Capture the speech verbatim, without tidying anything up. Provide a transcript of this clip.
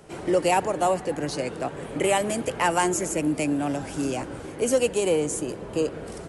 lo que ha aportado este proyecto, realmente avances en tecnología. ¿Eso qué quiere decir? Que